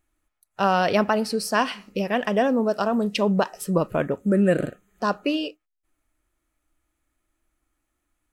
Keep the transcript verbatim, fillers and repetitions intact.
uh, yang paling susah ya kan adalah membuat orang mencoba sebuah produk. Bener. Tapi